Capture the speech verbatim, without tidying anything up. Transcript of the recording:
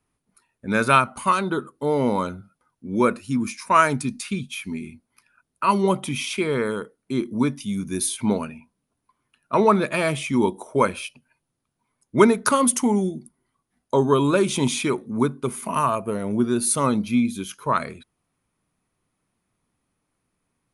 And as I pondered on what he was trying to teach me, I want to share it with you this morning. I wanted to ask you a question. When it comes to a relationship with the Father and with his Son, Jesus Christ,